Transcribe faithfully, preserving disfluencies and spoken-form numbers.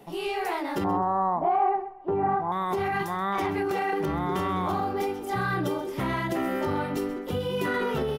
here and a there, here a Sarah, everywhere. Old MacDonald had a farm, E I E